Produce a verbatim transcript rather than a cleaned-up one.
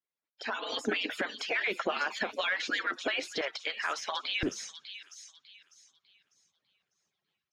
Towels made from terry cloth have largely replaced it in household use.